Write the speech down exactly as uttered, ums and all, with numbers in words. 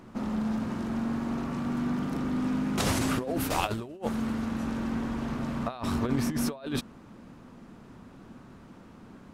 Grove, hallo? Ach, wenn ich sie so alle